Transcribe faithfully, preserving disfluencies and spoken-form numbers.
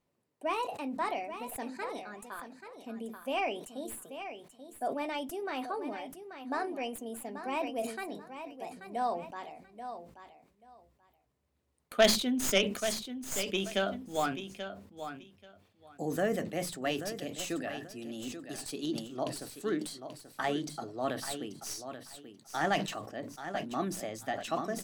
Bread and butter Bread with some honey on top honey can on be top. very can tasty. Be very tasty. But when I do my but homework, do my Mom homework, brings me some bread with honey, bread but with no bread butter. No butter. No butter. Question six. Question six. Speaker one. Speaker one. Although the best way Although to get sugar you need sugar is to eat lots of fruit, I eat a lot of sweets. I like chocolate. I like Mum says that chocolate